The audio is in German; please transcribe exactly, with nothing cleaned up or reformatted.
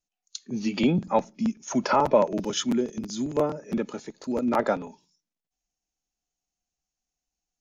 Sie ging auf die Futaba-Oberschule in Suwa in der Präfektur Nagano.